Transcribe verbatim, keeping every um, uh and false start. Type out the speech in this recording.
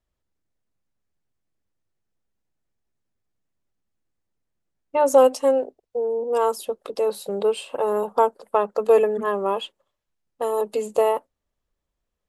Ya zaten ım, az çok biliyorsundur. Ee, farklı farklı bölümler var. Ee, bizde